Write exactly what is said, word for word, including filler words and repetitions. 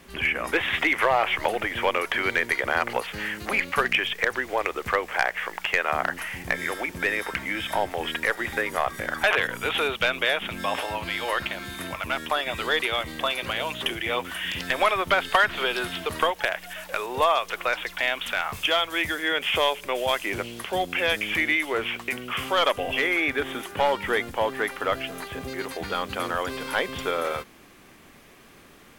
The show. This is Steve Ross from Oldies one oh two in Indianapolis. We've purchased every one of the Pro Packs from Ken-R, and you know we've been able to use almost everything on there. Hi there, this is Ben Bass in Buffalo, New York, and when I'm not playing on the radio, I'm playing in my own studio, and one of the best parts of it is the Pro Pack. I love the classic P A M sound. John Rieger here in South Milwaukee. The Pro Pack C D was incredible. Hey, this is Paul Drake, Paul Drake Productions in beautiful downtown Arlington Heights. Uh,